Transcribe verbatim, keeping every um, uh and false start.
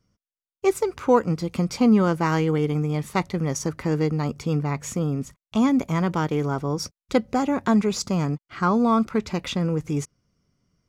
It's important to continue evaluating the effectiveness of COVID nineteen vaccines and antibody levels to better understand how long protection with these